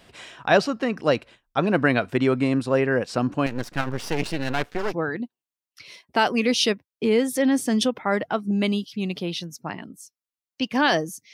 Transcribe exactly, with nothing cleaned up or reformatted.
I also think, like, I'm going to bring up video games later at some point in this conversation, and I feel like word thought leadership is an essential part of many communications plans, because